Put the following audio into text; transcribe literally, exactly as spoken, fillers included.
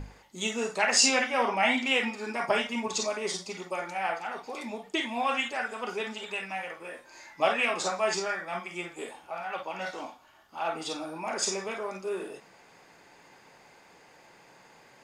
இது கடைசி வரைக்கும் அவர் மைண்ட்லேயே இருந்துட்டு இருந்தால் பைத்தியம் முடிச்ச மாதிரியே சுற்றிட்டு இருப்பாருங்க. அதனால் போய் முட்டி மோதிட்டு அதுக்கப்புறம் தெரிஞ்சுக்கிட்டு என்னங்கிறது மறுபடியும் அவர் சம்பாதிச்சுதான் நம்பிக்கை இருக்குது, அதனால் பண்ணட்டும் அப்படின்னு சொன்னாங்க. இது மாதிரி சில பேர் வந்து